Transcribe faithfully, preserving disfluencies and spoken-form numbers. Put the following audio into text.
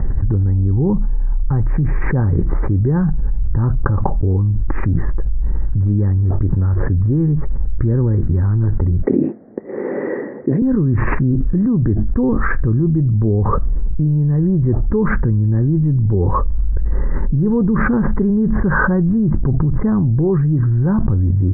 между на него, очищает себя так, как он чист. Деяния пятнадцать девять, первое Иоанна три три. Верующий любит то, что любит Бог, и ненавидит то, что ненавидит Бог. Его душа стремится ходить по путям Божьих заповедей,